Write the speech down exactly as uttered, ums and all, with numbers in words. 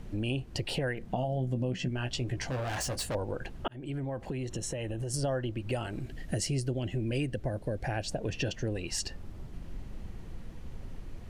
me to carry all the motion matching control assets forward. I'm even more pleased to say that this has already begun, as he's the one who made the parkour patch that was just released.